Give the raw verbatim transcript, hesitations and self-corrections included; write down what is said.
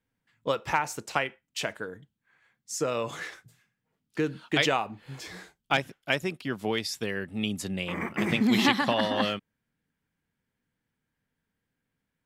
Well, it passed the type checker. So good, good I, job. I th I think your voice there needs a name. I think we should call um,